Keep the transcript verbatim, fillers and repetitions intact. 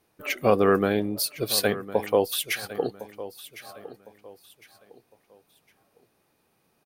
Such are the remains of Saint Botolph's Chapel.